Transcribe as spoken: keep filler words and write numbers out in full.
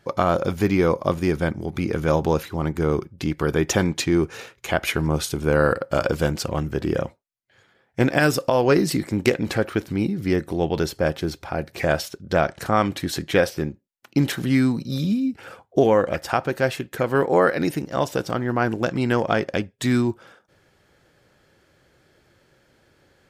uh, a video of the event will be available if you want to go deeper. They tend to capture most of their uh, events on video. And as always, you can get in touch with me via global dispatches podcast dot com to suggest an interviewee or a topic I should cover or anything else that's on your mind. Let me know. I, I do